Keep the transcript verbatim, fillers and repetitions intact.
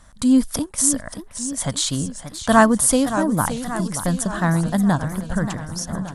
"Do you think, sir," said she, "that I would save my life at the expense of hiring another to perjure himself?"